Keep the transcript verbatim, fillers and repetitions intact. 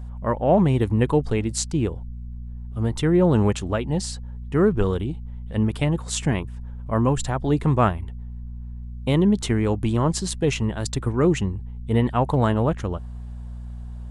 are all made of nickel-plated steel, a material in which lightness, durability, and mechanical strength are most happily combined, and a material beyond suspicion as to corrosion in an alkaline electrolyte.